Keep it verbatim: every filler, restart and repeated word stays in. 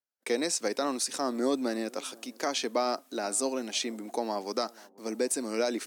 כנס, והייתה לנו שיחה מאוד מעניינת על חקיקה שבאה לעזור לנשים במקום העבודה, אבל בעצם עלולה